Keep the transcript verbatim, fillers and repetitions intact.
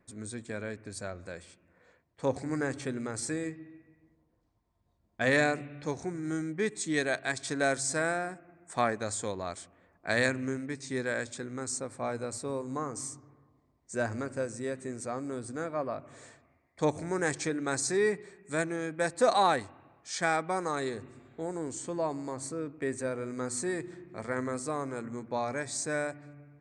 Sözümüzü gərək düzəldək. Toxumun əkilməsi, əgər toxum münbit yerə əkilərsə, faydası olar. Əgər münbit yerə əkilməzsə, faydası olmaz. Zəhmət, əziyyət insanın özünə qalar. Toxumun əkilməsi və növbəti ay, Şəban ayı, onun sulanması, becərilməsi Ramazan-ül-Mübarəksə